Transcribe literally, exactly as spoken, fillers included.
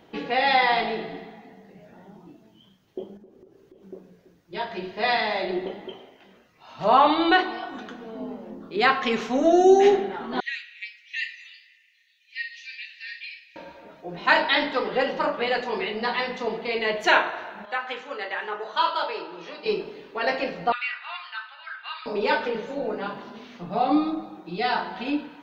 يقفان يقفان هم يقفون وبحال انتم غير الفرق بيناتهم عندنا انتم كاينه تا تقفون لان مخاطبين موجودين، ولكن في الضمير هم نقول هم يقفون هم يقفون.